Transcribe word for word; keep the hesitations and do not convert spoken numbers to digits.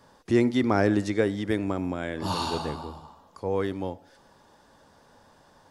비행기 마일리지가 이백만 마일 정도 아... 되고 거의 뭐